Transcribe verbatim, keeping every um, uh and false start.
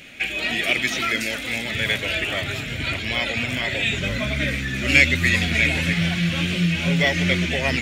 di arbitre soufflé moo moo ma tere dox ci kaw ndax maa ko mën maa ko bu nekk fii nii nekk fii bu baax ku ko xam